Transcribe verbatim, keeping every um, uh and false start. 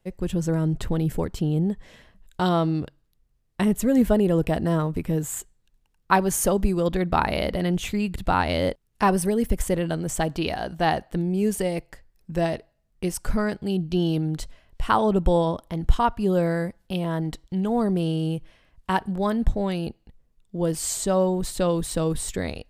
which was around twenty fourteen. Um, and it's really funny to look at now because I was so bewildered by it and intrigued by it. I was really fixated on this idea that the music that is currently deemed palatable and popular and normie at one point was so, so, so strange.